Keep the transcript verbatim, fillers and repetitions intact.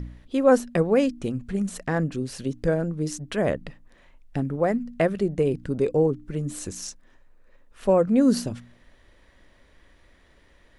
He was awaiting Prince Andrew's return with dread, and went every day to the old prince's for news of